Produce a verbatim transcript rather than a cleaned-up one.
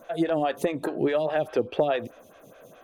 You know, I think we all have to apply